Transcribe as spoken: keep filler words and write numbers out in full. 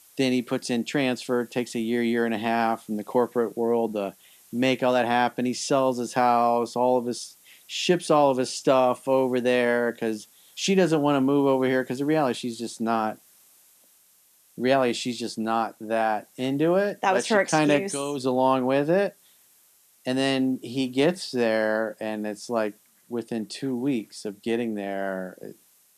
Then he puts in transfer. It takes a year, year and a half from the corporate world to make all that happen. He sells his house, all of his, ships all of his stuff over there because she doesn't want to move over here because the reality she's just not. Reality she's just not that into it. That was her excuse. She kind of goes along with it, and then he gets there, and it's like within two weeks of getting there, it,